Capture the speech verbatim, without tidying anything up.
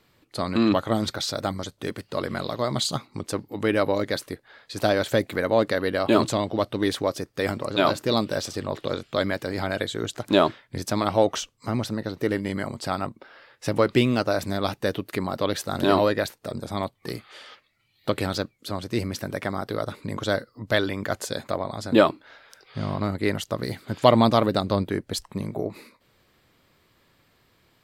se on nyt mm. vaikka Ranskassa ja tämmöiset tyypit oli mellakoimassa, mutta se video voi oikeasti, siis tämä ei olisi feikki video, vaan oikea video, Joo. mutta se on kuvattu viisi vuotta sitten ihan toisenlaisessa tilanteessa, siinä on ollut toiset toimijat ja ihan eri syystä. Joo. Niin sitten semmoinen hoax, mä en muista mikä se tilin nimi on, mutta se aina, se voi pingata ja ne lähtee tutkimaan, että oliko tämä nyt ihan oikeasti tämä, mitä sanottiin. Tokihan se, se on sitten ihmisten tekemää työtä, niin kuin se Bellingcat, se tavallaan sen. Joo. Joo, no ihan kiinnostavia. Et varmaan tarvitaan ton tyyppistä niin kuin